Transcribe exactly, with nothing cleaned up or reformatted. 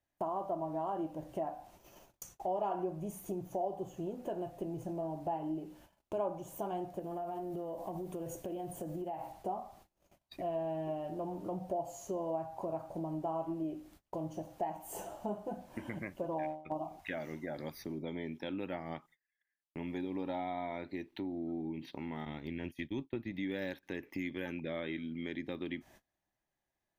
stata magari, perché ora li ho visti in foto su internet e mi sembrano belli, però giustamente non avendo avuto l'esperienza diretta eh, non, non posso, ecco, raccomandarli con certezza per ora. Chiaro, chiaro, assolutamente. Allora non vedo l'ora che tu, insomma, innanzitutto ti diverta e ti prenda il meritato